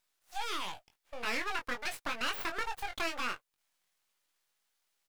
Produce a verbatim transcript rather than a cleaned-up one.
நாவலை பப்ளிஷ் பண்ண சம்மதிச்சிருக்காங்க.